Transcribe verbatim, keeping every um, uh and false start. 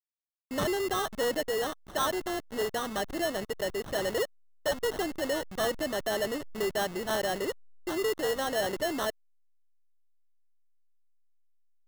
నలంద, బోధగయ, సారనాథ్ లేదా మథుర వంటి ప్రదేశాలను పెద్ద సంఖ్యలో బౌద్ధ మతాలను లేదా విహారాలు హిందూ దేవాలయాలుగా మారి